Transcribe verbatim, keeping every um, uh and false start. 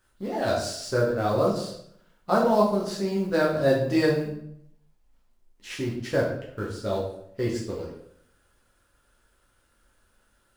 Yes, said Alice. I've often seen them at din. She checked herself hastily.